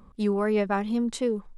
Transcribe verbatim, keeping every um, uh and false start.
You worry about him too.